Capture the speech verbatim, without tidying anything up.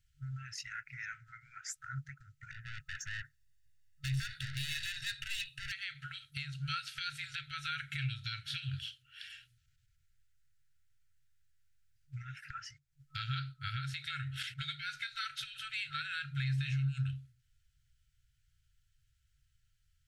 uno decía que era un juego bastante complejo de pasar. Exacto, y el Elden Ring, por ejemplo, es más fácil de pasar que los Dark Souls. Más fácil. Ajá, ajá, sí, claro. Lo que pasa es que el Dark Souls original era el PlayStation uno.